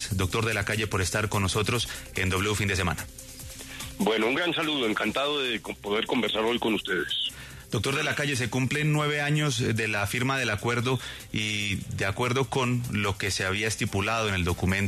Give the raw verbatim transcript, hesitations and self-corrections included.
doctor de la Calle, por estar con nosotros en W Fin de Semana. Bueno, un gran saludo, encantado de poder conversar hoy con ustedes. Doctor de la Calle, se cumplen nueve años de la firma del acuerdo y de acuerdo con lo que se había estipulado en el documento